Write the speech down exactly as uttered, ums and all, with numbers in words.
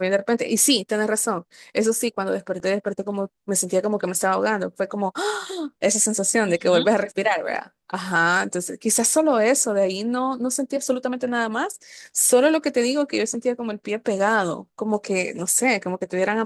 Fue de repente. Y sí, tienes razón. Eso sí, cuando desperté, desperté como, me sentía como que me estaba ahogando. Fue como ¡ah! Esa sensación de que Ujú. vuelves a respirar, ¿verdad? Ajá, entonces quizás solo eso, de ahí no, no sentí absolutamente nada más. Solo lo que te digo, que yo sentía como el pie pegado, como que, no sé, como que te hubieran